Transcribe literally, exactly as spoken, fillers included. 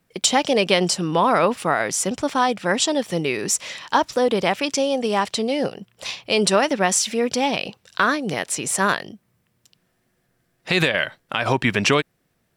Check in again tomorrow for our simplified version of the news, uploaded every day in the afternoon. Enjoy the rest of your day. I'm Nancy Sun. Hey there. I hope you've enjoyed